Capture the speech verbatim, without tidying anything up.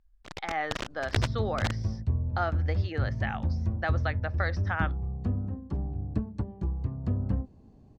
as the source of the HeLa cells. That was like the first time